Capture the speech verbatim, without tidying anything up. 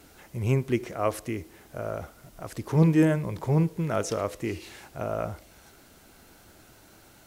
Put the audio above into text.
im Hinblick auf die, äh, auf die Kundinnen und Kunden, also auf die, äh,